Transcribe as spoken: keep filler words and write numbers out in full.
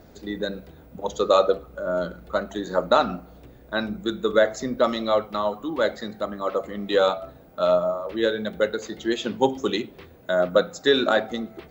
than most of the other uh, countries have done. And with the vaccine coming out now, two vaccines coming out of India, uh, we are in a better situation, hopefully. Uh, but still, I think